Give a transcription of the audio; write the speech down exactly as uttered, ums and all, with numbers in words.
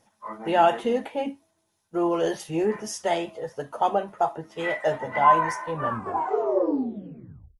The Artukid rulers viewed the state as the common property of the dynasty members.